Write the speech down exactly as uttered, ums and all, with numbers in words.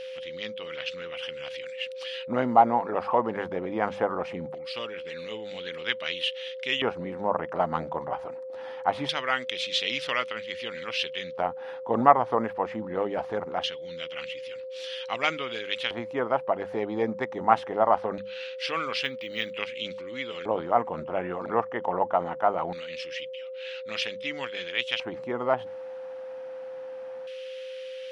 conocimiento de las nuevas generaciones. No en vano, los jóvenes deberían ser los impulsores del nuevo modelo de país que ellos mismos reclaman con razón. Así sabrán que si se hizo la transición en los setenta, con más razón es posible hoy hacer la segunda transición. Hablando de derechas e izquierdas, parece evidente que más que la razón son los sentimientos, incluido el odio, al contrario, los que colocan a cada uno en su sitio. Nos sentimos de derechas o izquierdas